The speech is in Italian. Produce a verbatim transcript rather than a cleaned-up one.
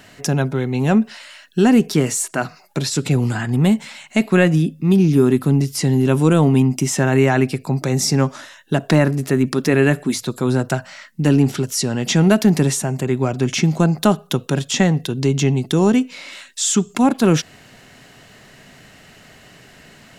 a Birmingham, la richiesta pressoché unanime è quella di migliori condizioni di lavoro e aumenti salariali che compensino la perdita di potere d'acquisto causata dall'inflazione. C'è un dato interessante riguardo: il cinquantotto per cento dei genitori supporta lo